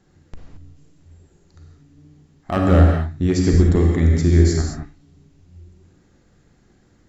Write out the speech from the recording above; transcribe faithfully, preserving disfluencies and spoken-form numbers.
Ага, если бы только интересно.